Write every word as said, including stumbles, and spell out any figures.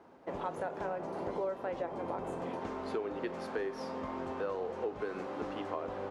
It pops out kind of like a glorified Jack in the Box. So when you get to space, they'll open the pea pod.